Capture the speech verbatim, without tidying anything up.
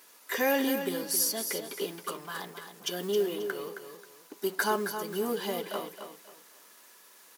Curly Bill, second in command, Johnny Ringo, becomes the new head of